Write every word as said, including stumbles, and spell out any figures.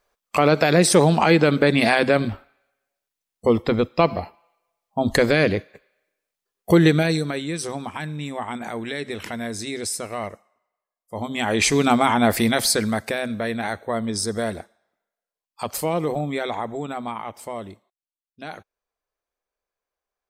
قالت: أليس هم أيضا بني آدم؟ قلت: بالطبع هم كذلك. كل ما يميزهم عني وعن أولاد الخنازير الصغار، فهم يعيشون معنا في نفس المكان بين أكوام الزبالة. أطفالهم يلعبون مع أطفالي، نأكل